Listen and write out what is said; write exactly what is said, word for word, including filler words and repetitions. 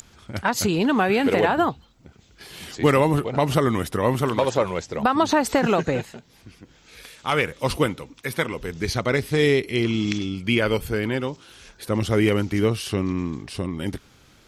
Ah, sí, no me había enterado. Bueno, sí, bueno, sí, vamos, bueno vamos a lo nuestro. Vamos a lo vamos nuestro. A lo nuestro. Vamos a Esther López. A ver, os cuento. Esther López desaparece el día doce de enero. Estamos a día veintidós. Son, son entre